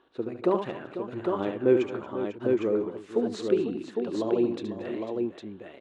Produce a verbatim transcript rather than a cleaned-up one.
So they got out of the hired motorcar and drove at full speed to Lullington Bay.